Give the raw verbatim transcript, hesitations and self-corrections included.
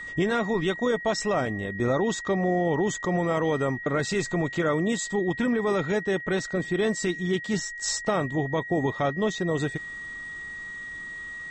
І нагул, якое пасланне беларускаму, рускаму народам, расійскаму кіраўніцтву утрымлівала гэтая прэс-канферэнцыя і які стан двухбаковых адносінаў зафіксаваў?